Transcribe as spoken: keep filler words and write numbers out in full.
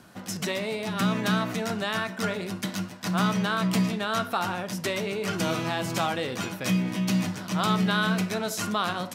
Today I'm not feeling that great. I'm not catching on fire today. Love has started to fade. I'm not gonna smile